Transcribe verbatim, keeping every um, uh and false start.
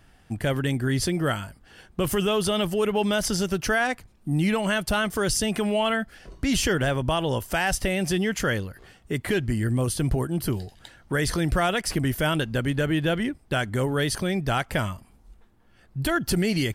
covered in grease and grime. But for those unavoidable messes at the track, you don't have time for a sink and water, be sure to have a bottle of Fast Hands in your trailer. It could be your most important tool. Race Clean products can be found at w w w dot go race clean dot com. Dirt to Media